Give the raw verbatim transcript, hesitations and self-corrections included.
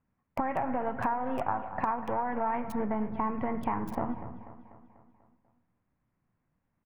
Part of the locality of Cawdor lies within Camden Council.